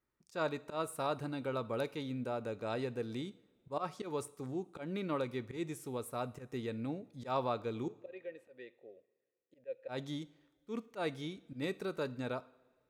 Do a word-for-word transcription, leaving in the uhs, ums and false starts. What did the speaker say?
ಚಾಲಿತ ಸಾಧನಗಳ ಬಳಕೆಯಿಂದಾದ ಗಾಯದಲ್ಲಿ ಬಾಹ್ಯವಸ್ತುವು ಕಣ್ಣಿನೊಳಗೆ ಭೇದಿಸುವ ಸಾಧ್ಯತೆಯನ್ನು ಯಾವಾಗಲೂ ಪರಿಗಣಿಸಬೇಕು, ಇದಕ್ಕಾಗಿ ತುರ್ತಾಗಿ ನೇತ್ರತಜ್ಞರ